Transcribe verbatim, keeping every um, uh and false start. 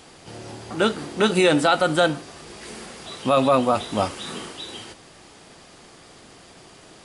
Đức Đức Hiền, xã Tân Dân. Vâng vâng vâng vâng.